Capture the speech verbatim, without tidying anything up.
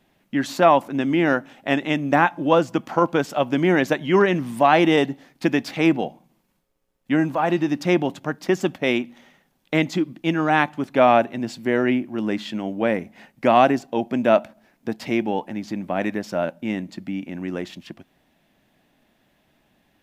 yourself in the mirror, and, and that was the purpose of the mirror, is that you're invited to the table. You're invited to the table to participate and to interact with God in this very relational way. God has opened up the table and he's invited us uh, in to be in relationship with him.